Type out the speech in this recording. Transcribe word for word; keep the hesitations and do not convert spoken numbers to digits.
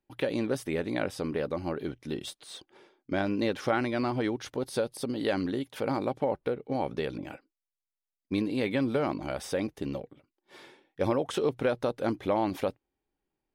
och investeringar som redan har utlysts. Men nedskärningarna har gjorts på ett sätt som är jämlikt för alla parter och avdelningar. Min egen lön har jag sänkt till noll. Jag har också upprättat en plan för att